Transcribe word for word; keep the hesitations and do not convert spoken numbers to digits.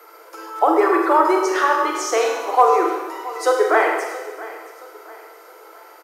All the recordings have the same volume, so the birds